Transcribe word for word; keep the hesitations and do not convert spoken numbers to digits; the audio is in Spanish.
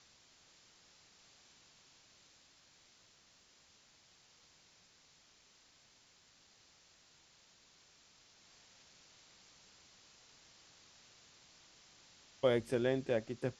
Pues excelente, aquí te